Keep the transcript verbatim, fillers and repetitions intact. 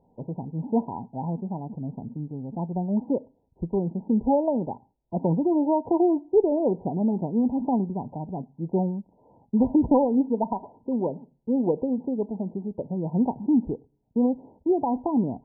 我是想进西海，然后接下来可能想进这个家居办公室去做一些信托类的啊，总之就是说客户基本上有钱的那种，因为它效率比较高，比较集中，你懂我意思吧？就我因为我对这个部分其实本身也很感兴趣，因为越到下面